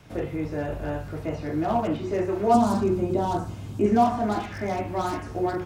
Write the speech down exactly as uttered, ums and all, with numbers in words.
who's a, a professor at Melbourne, she says that what R T P does is not so much create rights or